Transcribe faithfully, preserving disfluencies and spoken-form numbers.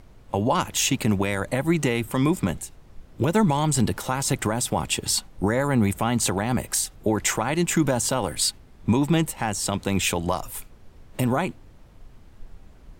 a watch she can wear every day for movement. Whether mom's into classic dress watches, rare and refined ceramics, or tried and true bestsellers, Movement has something she'll love. And right